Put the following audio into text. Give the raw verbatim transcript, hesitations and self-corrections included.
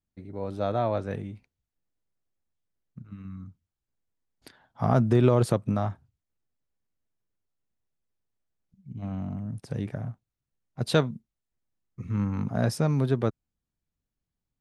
बहुत ज़्यादा आवाज़ आएगी। हम्म। हाँ, दिल और सपना। हम्म, सही कहा। अच्छा। हम्म, ऐसा मुझे बता।